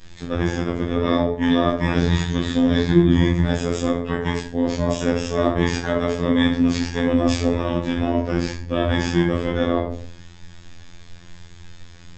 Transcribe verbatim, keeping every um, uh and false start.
Solicito Federal pilar nas instituições e o link necessário para que eles possam acessar esse cadastramento no Sistema Nacional de Notas da Receita Federal.